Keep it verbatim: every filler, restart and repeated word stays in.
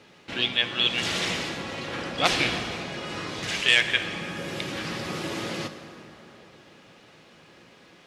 Wegen der blöden Waffenstärke.